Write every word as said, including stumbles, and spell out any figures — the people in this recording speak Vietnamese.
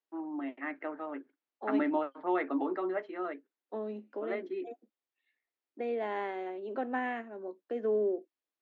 Ừm, mười hai câu thôi, à, Ôi. mười một thôi, còn bốn câu nữa chị ơi. Ôi, cố Cố lên lên chị. đây đây là những con ma và một cây dù.